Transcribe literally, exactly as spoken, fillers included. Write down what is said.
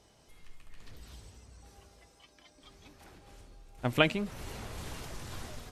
I'm flanking.